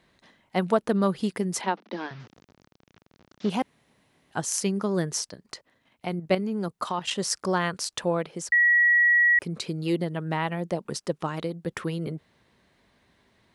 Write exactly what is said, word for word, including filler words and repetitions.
and what the Mohicans have done. He had a single instant, and bending a cautious glance toward his continued in a manner that was divided between